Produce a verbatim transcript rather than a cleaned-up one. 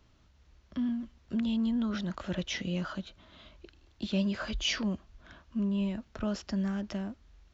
Мне не нужно к врачу ехать. Я не хочу. Мне просто надо